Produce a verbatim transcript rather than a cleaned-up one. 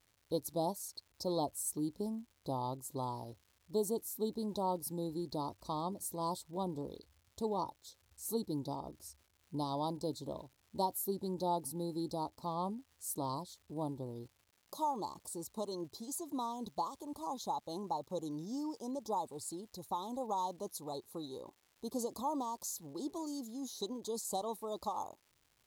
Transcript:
It's best to let sleeping dogs lie. Visit sleeping dogs movie dot com slash Wondery to watch Sleeping Dogs, now on digital. That's sleeping dogs movie dot com slash Wondery. CarMax is putting peace of mind back in car shopping by putting you in the driver's seat to find a ride that's right for you. Because at CarMax, we believe you shouldn't just settle for a car.